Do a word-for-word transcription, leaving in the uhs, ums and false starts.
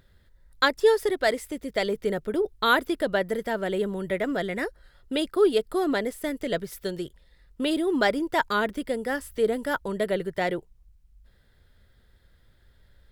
అత్యవసర పరిస్థితి తలెత్తినప్పుడు ఆర్థిక భద్రతా వలయం ఉండడం వలన మీకు ఎక్కువ మనశ్శాంతి లభిస్తుంది, మీరు మరింత ఆర్థికంగా స్థిరంగా ఉండగలుగుతారు.